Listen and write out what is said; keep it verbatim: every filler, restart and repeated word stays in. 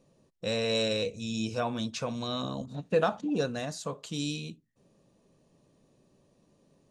É, e realmente é uma, uma terapia, né? Só que